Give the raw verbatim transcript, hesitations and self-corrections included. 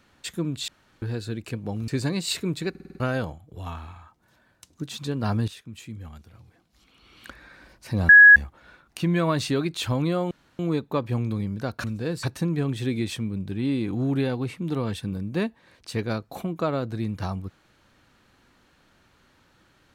시금치를 해서 이렇게 먹는 세상에 시금치가 달아요. 와, 그 진짜 남해 시금치 유명하더라고요. 생각나요. 김명환 씨, 여기 정형외과 병동입니다. 그런데 같은 병실에 계신 분들이 우울해하고 힘들어하셨는데 제가 콩 깔아드린 다음부터